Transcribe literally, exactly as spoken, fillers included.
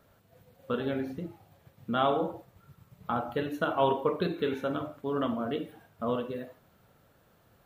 ಪರಿಗಣಿಸಿ ನಾವು ಆ ಕೆಲಸ ಅವ್ರು ಕೊಟ್ಟಿದ್ದ ಕೆಲಸನ ಪೂರ್ಣ ಮಾಡಿ ಅವ್ರಿಗೆ